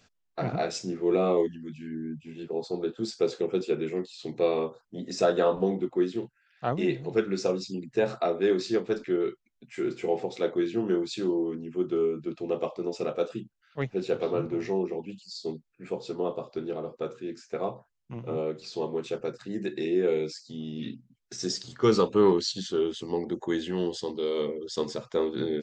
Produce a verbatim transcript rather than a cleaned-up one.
à, Mhm. à ce niveau-là, au niveau du, du vivre ensemble et tout, c'est parce qu'en fait, il y a des gens qui sont pas. il- Ça, il y a un manque de cohésion. Ah oui, Et en oui. fait, le service militaire avait aussi en fait que tu, tu renforces la cohésion, mais aussi au niveau de, de ton appartenance à la patrie. Oui, En fait, il y a pas mal de absolument. gens aujourd'hui qui ne sont plus forcément appartenir à leur patrie, et cetera, Mhm. euh, qui sont à moitié apatrides, et euh, ce qui, c'est ce qui cause un peu aussi ce, ce manque de cohésion au sein de, au sein de certains,